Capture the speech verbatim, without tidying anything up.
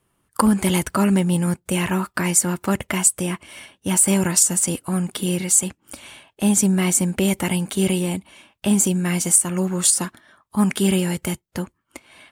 Kuuntelet kolme minuuttia rohkaisua podcastia ja seurassasi on Kirsi. Ensimmäisen Pietarin kirjeen ensimmäisessä luvussa on kirjoitettu: